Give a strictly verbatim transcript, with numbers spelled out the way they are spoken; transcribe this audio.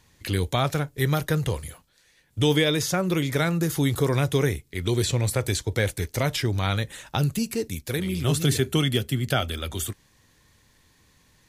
Cleopatra e Marcantonio, dove Alessandro il Grande fu incoronato re e dove sono state scoperte tracce umane antiche di tre milioni. I nostri settori di attività della costruzione